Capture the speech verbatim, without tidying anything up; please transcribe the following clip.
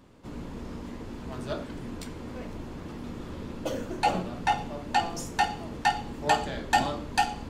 One's up. Forte. One.